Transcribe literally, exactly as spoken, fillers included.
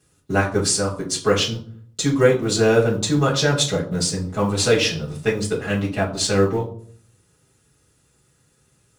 Lack of self-expression, too great reserve, and too much abstractness in conversation are the things that handicap the cerebral.